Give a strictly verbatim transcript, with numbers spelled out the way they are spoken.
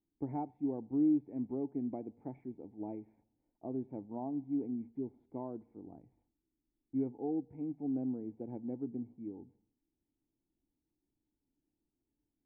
Perhaps you are bruised and broken by the pressures of life. Others have wronged you, and you feel scarred for life. You have old, painful memories that have never been healed.